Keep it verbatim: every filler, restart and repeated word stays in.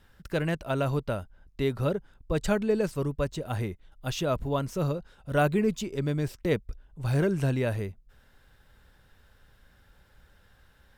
करण्यात आला होता ते घर पछाडलेल्या स्वरूपाचे आहे अशा अफवांसह रागिणीची एमएमएस टेप व्हायरल झाली आहे.